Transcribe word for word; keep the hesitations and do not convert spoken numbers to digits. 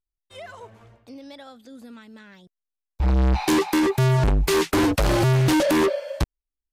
You! In the middle of losing my mind.